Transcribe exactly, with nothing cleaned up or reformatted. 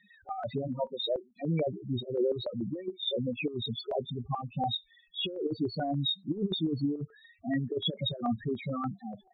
Uh, if you want to help us out in any of these other ways, that would be great. So make sure you subscribe to the podcast, share it with your friends, leave us a review, and go check us out on Patreon at